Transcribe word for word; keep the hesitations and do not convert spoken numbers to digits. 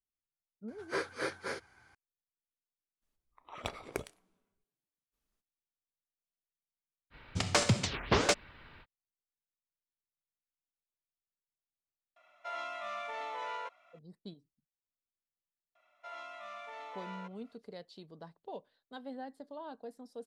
Uhum. É difícil. Foi muito criativo o Dark. Pô, na verdade, você falou, ah, quais são suas